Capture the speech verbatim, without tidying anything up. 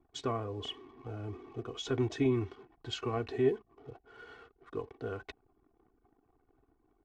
styles. Um, we've got seventeen described here. We've got uh,